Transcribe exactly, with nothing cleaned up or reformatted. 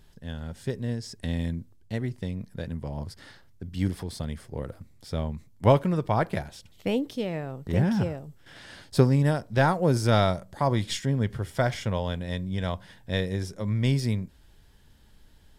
uh, fitness, and everything that involves the beautiful sunny Florida. So welcome to the podcast. Thank you. Thank yeah. you. So Lena, that was uh, probably extremely professional and, and, you know, is amazing